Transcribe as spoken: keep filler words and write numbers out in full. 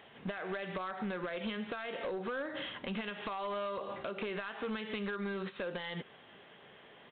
that red bar from the right hand side over and kind of follow, okay, that's when my finger moves, so then